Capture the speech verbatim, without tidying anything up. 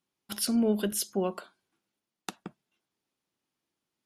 zu Moritzburg.